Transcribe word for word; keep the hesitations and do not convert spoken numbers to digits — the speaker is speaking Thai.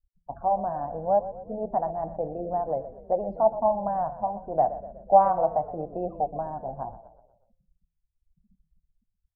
เข้ามาอิงว่าที่นี่พนักงานเฟรนลี่มากเลยและอิงชอบห้องมากห้องคือแบบกว้างแล้ว facility ครบมากเลยค่ะ